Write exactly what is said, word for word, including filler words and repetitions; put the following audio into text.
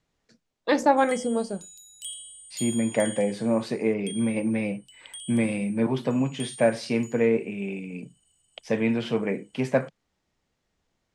Está buenísimo eso. Sí, me encanta eso, no sé, eh, me, me, me, me gusta mucho estar siempre eh, sabiendo sobre qué está